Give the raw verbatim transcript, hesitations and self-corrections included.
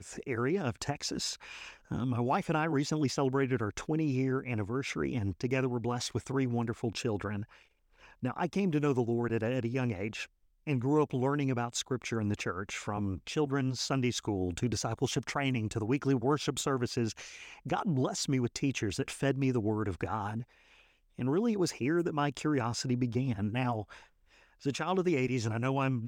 area of Texas. Uh, my wife and I recently celebrated our twenty-year anniversary, and together we're blessed with three wonderful children. Now, I came to know the Lord at a, at a young age and grew up learning about Scripture in the church, from children's Sunday school to discipleship training to the weekly worship services. God blessed me with teachers that fed me the Word of God. And really, it was here that my curiosity began. Now, as a child of the eighties, and I know I'm